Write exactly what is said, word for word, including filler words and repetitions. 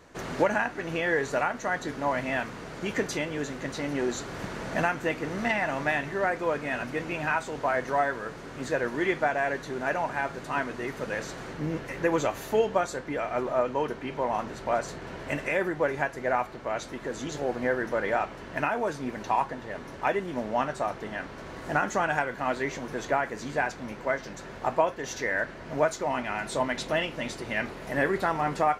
What happened here is that I'm trying to ignore him. He continues and continues. And I'm thinking, man, oh man, here I go again. I'm getting being hassled by a driver. He's got a really bad attitude, and I don't have the time of day for this. There was a full bus, of, a load of people on this bus, and everybody had to get off the bus because he's holding everybody up. And I wasn't even talking to him. I didn't even want to talk to him. And I'm trying to have a conversation with this guy because he's asking me questions about this chair and what's going on. So I'm explaining things to him, and every time I'm talking